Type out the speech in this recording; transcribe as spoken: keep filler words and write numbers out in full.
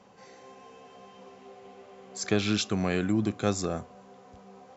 скажи что моя люда коза